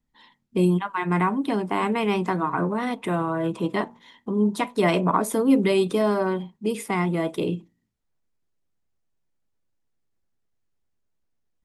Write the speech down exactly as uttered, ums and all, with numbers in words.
Tiền đâu mà mà đóng cho người ta, mấy nay người ta gọi quá trời thiệt á. Ừ, chắc giờ em bỏ xứ giùm đi chứ biết sao giờ chị.